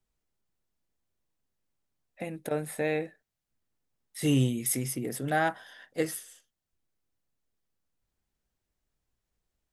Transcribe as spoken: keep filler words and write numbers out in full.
Entonces, sí, sí, sí, es una, es,